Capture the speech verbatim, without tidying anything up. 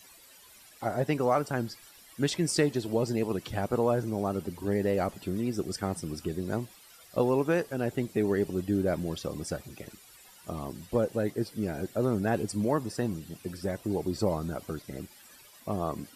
I, I think a lot of times Michigan State just wasn't able to capitalize on a lot of the grade A opportunities that Wisconsin was giving them a little bit, and I think they were able to do that more so in the second game. Um, but like, it's yeah. Other than that, it's more of the same, exactly what we saw in that first game. Um,